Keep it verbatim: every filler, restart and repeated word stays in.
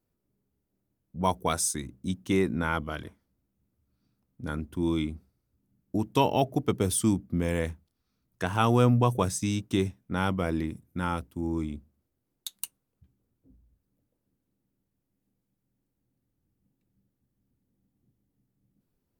gbakwasị ike n'abalị na ntụ oyi. Ụtọ ọkụ pepper soup mere ka ha nwee mgbakwasị ike n'abalị na-atụ oyi.